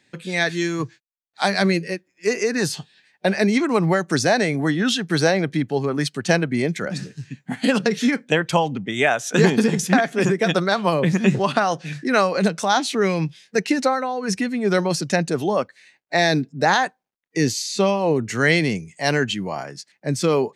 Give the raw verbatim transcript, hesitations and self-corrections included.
looking at you. I, I mean, it, it it is, and and even when we're presenting, we're usually presenting to people who at least pretend to be interested, right? Like you, they're told to be, yes, yeah, exactly. They got the memo. While you know, in a classroom, the kids aren't always giving you their most attentive look, and that is so draining energy-wise. And so